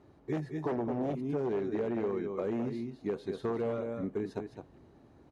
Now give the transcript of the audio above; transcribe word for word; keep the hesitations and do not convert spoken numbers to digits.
Es columnista del diario El País y asesora empresas